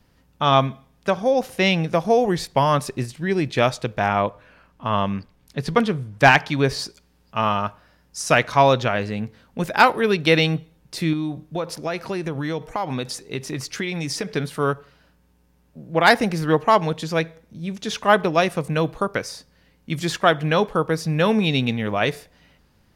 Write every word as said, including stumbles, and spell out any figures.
Um, the whole thing, the whole response is really just about, um, it's a bunch of vacuous uh, psychologizing without really getting to what's likely the real problem. It's it's it's treating these symptoms for what I think is the real problem, which is like, you've described a life of no purpose. You've described no purpose, no meaning in your life.